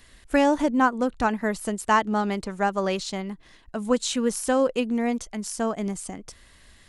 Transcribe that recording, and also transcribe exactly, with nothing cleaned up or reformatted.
Frail had not looked on her since that moment of revelation, of which she was so ignorant and so innocent.